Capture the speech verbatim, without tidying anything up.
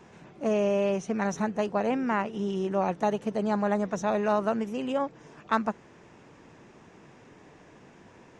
eh, Semana Santa y Cuaresma y los altares que teníamos el año pasado en los domicilios han pasado